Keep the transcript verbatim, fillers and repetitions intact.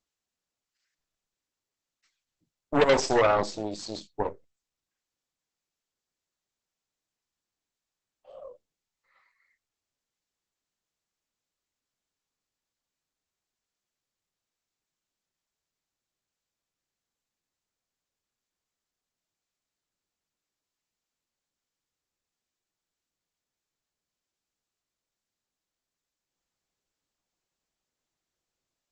Ouais, c'est, euh, c'est, c'est- ouais.